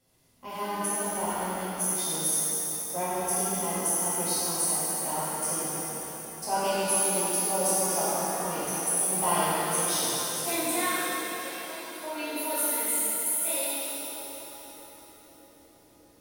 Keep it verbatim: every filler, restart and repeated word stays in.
I haven't held back any positions. Forever Team has established concept of the Alpha Team. Target is needed to close the Alpha point. Stand by in position. Stand down. For reinforcements. Stay.